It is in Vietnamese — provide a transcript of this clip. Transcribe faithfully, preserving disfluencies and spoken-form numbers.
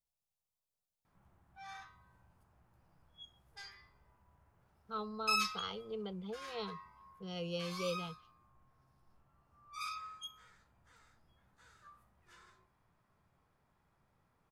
Không không phải, nhưng mình thấy nha là về về nè.